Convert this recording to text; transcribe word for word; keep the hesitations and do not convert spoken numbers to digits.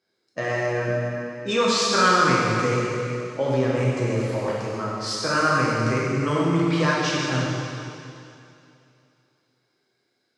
Eh, io stranamente, ovviamente è forte, ma stranamente non mi piace tanto.